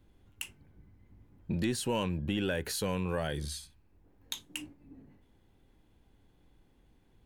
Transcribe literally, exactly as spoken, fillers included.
This one be like sunrise.